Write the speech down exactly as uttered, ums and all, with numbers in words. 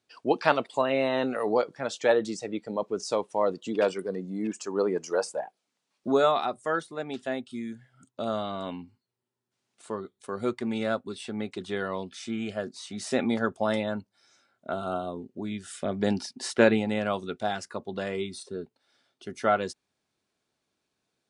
What kind of plan or what kind of strategies have you come up with so far that you guys are going to use to really address that? Well, uh, first, let me thank you um, for for hooking me up with Shamika Gerald. She has she sent me her plan. Uh, we've I've been studying it over the past couple days to to try to